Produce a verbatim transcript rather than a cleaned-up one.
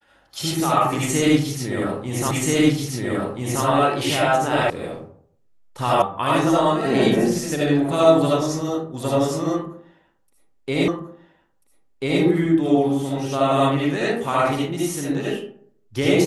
Kimse artık liseye gitmiyor. İnsan liseye gitmiyor. İnsanlar iş hayatına ayrılıyor. Tamam. Aynı zamanda eğitim sisteminin bu kadar uzamasının, uzamasının en en büyük doğru sonuçlardan biri de fark etmişsindir. Genç